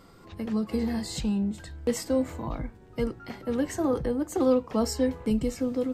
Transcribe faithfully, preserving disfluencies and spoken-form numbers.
Like location has changed. It's still far. It, it looks a it looks a little closer. I think it's a little